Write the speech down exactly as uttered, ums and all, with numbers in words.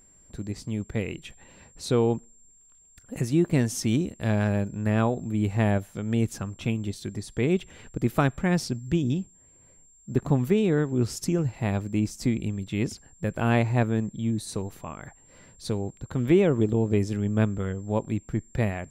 to this new page. So as you can see, uh, now we have made some changes to this page, but if I press B, the conveyor will still have these two images that I haven't used so far. So the conveyor will always remember what we prepared